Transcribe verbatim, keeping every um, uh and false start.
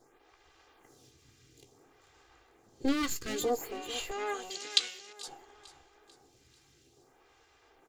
И скажите еще.